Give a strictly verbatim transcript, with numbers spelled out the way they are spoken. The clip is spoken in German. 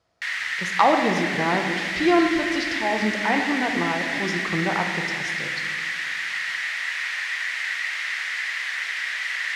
Das Audiosignal wird vierundvierzigtausendeinhundert Mal pro Sekunde abgetastet.